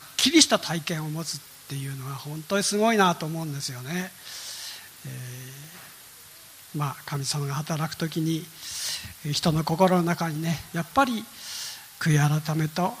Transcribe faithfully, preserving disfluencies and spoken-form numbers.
きりした体験を持つっていうのは本当にすごいなと思うんですよね。えー、まあ神様が働くときに人の心の中にね、やっぱり悔い改めと